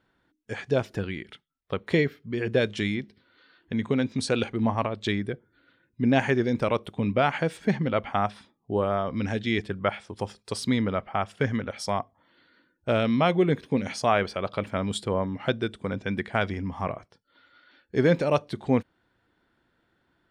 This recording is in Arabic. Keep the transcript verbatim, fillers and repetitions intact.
إحداث تغيير. طيب كيف؟ بإعداد جيد، أن يكون أنت مسلح بمهارات جيدة من ناحية إذا أنت أردت تكون باحث، فهم الأبحاث ومنهجية البحث وتصميم الأبحاث، فهم الإحصاء. ما أقول لك تكون إحصائي، بس على الأقل على مستوى محدد تكون أنت عندك هذه المهارات. إذا أنت أردت تكون